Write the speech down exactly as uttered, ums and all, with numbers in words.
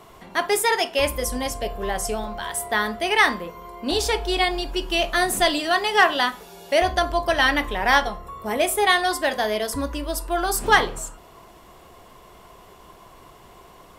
A pesar de que esta es una especulación bastante grande, ni Shakira ni Piqué han salido a negarla, pero tampoco la han aclarado. ¿Cuáles serán los verdaderos motivos por los cuales